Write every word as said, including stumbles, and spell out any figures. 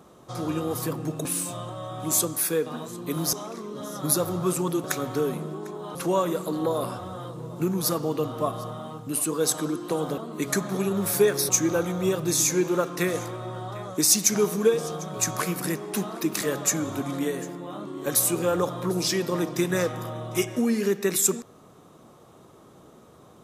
Nous pourrions en faire beaucoup. Nous sommes faibles et nous, nous avons besoin de clin d'œil. Toi, ya Allah, ne nous abandonne pas, ne serait-ce que le temps d'un... Et que pourrions-nous faire si tu es la lumière des cieux et de la terre? Et si tu le voulais, tu priverais toutes tes créatures de lumière. Elles seraient alors plongées dans les ténèbres. Et où iraient-elles se...